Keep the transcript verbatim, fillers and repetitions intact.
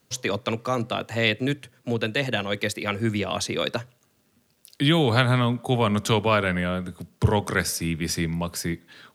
ottanut kantaa, että hei, että nyt muuten tehdään oikeasti ihan hyviä asioita. Joo, hänhän on kuvannut Joe Bidenia progressiivisimmaksi